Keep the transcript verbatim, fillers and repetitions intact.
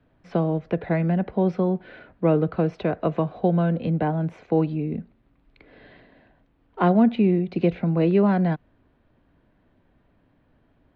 solve the perimenopausal roller coaster of a hormone imbalance for you. I want you to get from where you are now